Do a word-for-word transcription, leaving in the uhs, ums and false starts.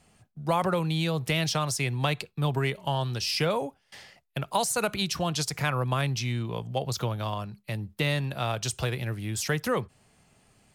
Robert O'Neill, Dan Shaughnessy, and Mike Milbury on the show. And I'll set up each one just to kind of remind you of what was going on, and then uh, just play the interview straight through.